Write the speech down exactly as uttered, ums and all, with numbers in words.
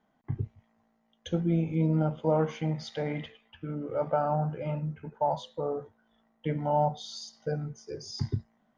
To be in a flourishing state, to abound in, to prosper: Demosthenes.